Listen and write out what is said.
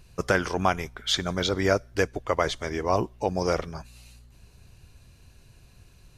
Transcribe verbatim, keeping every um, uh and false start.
de tall romànic, sinó més aviat d'època baixmedieval o moderna.